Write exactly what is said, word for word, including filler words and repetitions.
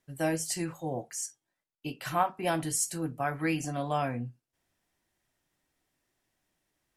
those two hawks, it can't be understood by reason alone.